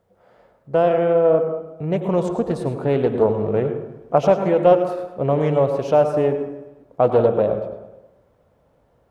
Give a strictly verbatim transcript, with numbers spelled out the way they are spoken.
Dar necunoscute sunt căile Domnului, așa că i-a dat în o mie nouă sute șase al doilea băiat.